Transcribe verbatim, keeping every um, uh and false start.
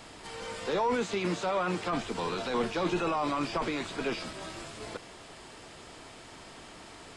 They always seemed so uncomfortable as they were jolted along on shopping expeditions.